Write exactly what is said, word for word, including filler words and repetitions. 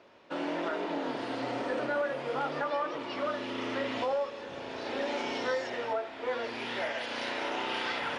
Doesn't know where to give up. Come on, enjoy it. Stay bold. Choose, pursue whatever you can.